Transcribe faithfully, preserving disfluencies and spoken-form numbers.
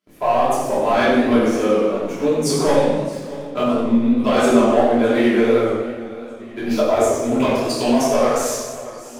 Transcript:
Fahrt zu vermeiden, über diese Stunden zu kommen. Ähm, Reise am Morgen in der Regel bin ich da meistens montags bis donnerstags